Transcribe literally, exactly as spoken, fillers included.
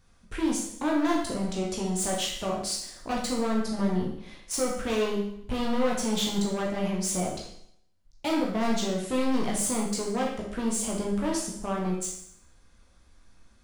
Priests ought not to entertain such thoughts or to want money, so pray pay no attention to what I have said." And the badger feigning assent to what the priest had impressed upon it,